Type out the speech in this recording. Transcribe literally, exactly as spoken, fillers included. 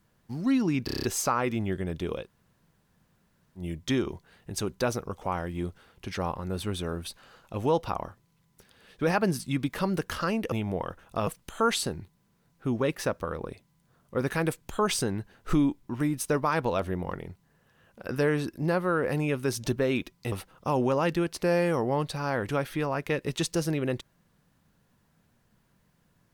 really deciding you're going to do it. And you do. And so it doesn't require you to draw on those reserves of willpower. So what happens, you become the kind anymore of person who wakes up early, or the kind of person who reads their Bible every morning. There's never any of this debate of, oh, will I do it today or won't I, or do I feel like it? It just doesn't even enter.